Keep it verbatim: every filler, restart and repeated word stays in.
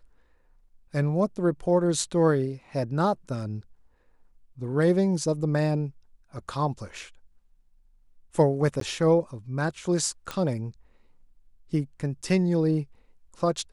And what the reporter's story had not done, the ravings of the man accomplished. For with a show of matchless cunning, he continually clutched